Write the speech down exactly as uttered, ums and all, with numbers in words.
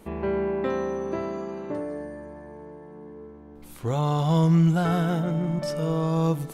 From lands of